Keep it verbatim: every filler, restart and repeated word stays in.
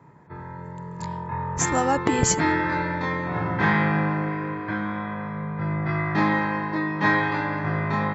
Слова песен.